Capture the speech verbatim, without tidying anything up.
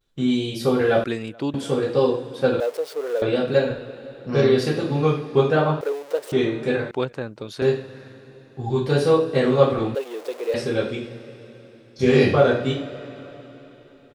y sobre la plenitud, sobre todo, o sea, trata sobre la vida plena. Pero yo siento que uno encuentra más preguntas que, que respuestas, entonces justo eso era una pregunta que yo te quería hacer a ti. ¿Qué es Sí. para ti